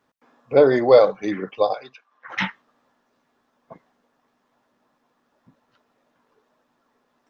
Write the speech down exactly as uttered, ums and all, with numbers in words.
"Very well," he replied.